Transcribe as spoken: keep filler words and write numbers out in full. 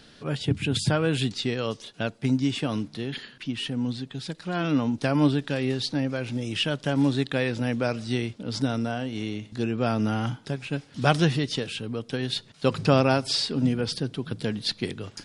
Właśnie przez całe życie, od lat pięćdziesiątych piszę muzykę sakralną. Ta muzyka jest najważniejsza, ta muzyka jest najbardziej znana i grywana. Także bardzo się cieszę, bo to jest doktorat z Uniwersytetu Katolickiego.